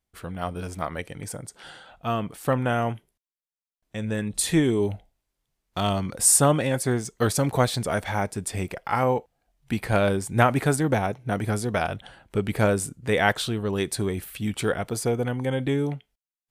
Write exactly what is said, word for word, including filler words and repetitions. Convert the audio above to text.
from now. That does not make any sense. Um, from now. And then two, um, some answers or some questions I've had to take out because not because they're bad, not because they're bad, but because they actually relate to a future episode that I'm going to do.